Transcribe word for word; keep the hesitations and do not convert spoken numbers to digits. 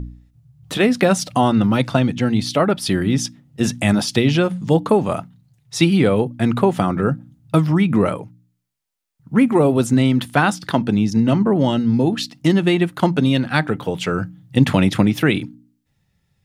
Today's guest on the My Climate Journey Startup Series is Anastasia Volkova, C E O and co-founder of Regrow. Regrow was named Fast Company's number one most innovative company in agriculture in twenty twenty-three.